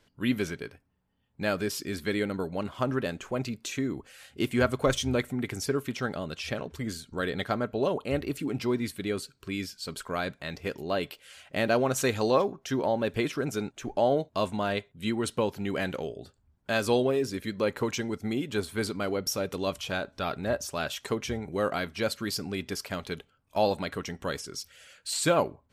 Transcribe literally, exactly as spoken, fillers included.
Revisited. Now, this is video number one hundred twenty-two. If you have a question you'd like for me to consider featuring on the channel, please write it in a comment below. And if you enjoy these videos, please subscribe and hit like. And I want to say hello to all my patrons and to all of my viewers, both new and old. As always, if you'd like coaching with me, just visit my website, thelovechat.net slash coaching, where I've just recently discounted all of my coaching prices. So,